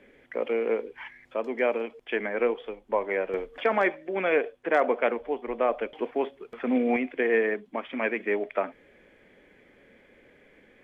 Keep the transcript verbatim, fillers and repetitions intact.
care să aduc iar ce mai rău, să bagă iar. Cea mai bună treabă care a fost vreodată a fost să nu intre mașini mai vechi de opt ani.